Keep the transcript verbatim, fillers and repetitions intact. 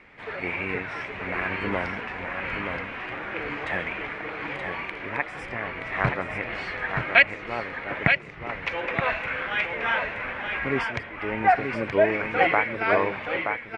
He is the man of the moment, the man of the moment. Tony, Tony. He likes to stand, his hands on hips, hands on hips, rather, rather, rather. What he seems to be doing is getting the ball, and he's back with the ball, back with the